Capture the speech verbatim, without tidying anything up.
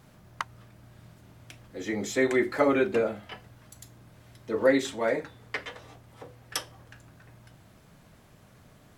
As you can see, we've coated the, the raceway.